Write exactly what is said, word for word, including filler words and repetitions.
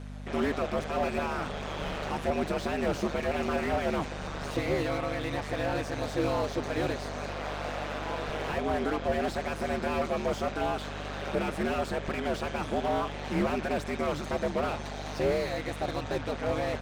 Tulito, tú estabas ya hace muchos años superior al Madrid, ¿o no? Sí, yo creo que en líneas generales hemos sido superiores. Hay buen grupo, yo no sé qué hacen entrenador con vosotros, pero al final os exprime, os saca jugo y van tres títulos esta temporada. Sí, hay que estar contentos, creo que